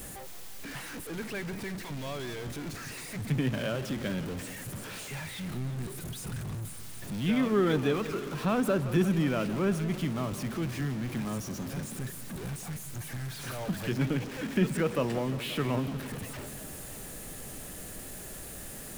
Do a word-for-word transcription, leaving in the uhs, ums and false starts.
It looked like the thing from Mario. Yeah, it actually kind of does. He actually ruined it himself. You ruined it. What the, how is that Disneyland? Where's Mickey Mouse? You could drew Mickey Mouse or something. That's, the, that's like the Ferris wheel. He's got the long schlong.